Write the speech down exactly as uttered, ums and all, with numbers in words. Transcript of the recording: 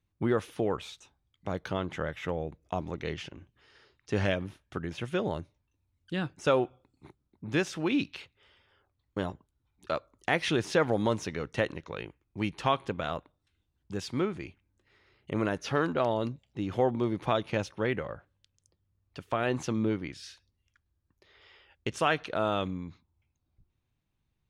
we are forced by contractual obligation to have producer Phil on. Yeah. So this week, well, uh, actually several months ago, technically, we talked about this movie. And when I turned on the Horrible Movie Podcast radar to find some movies, it's like um,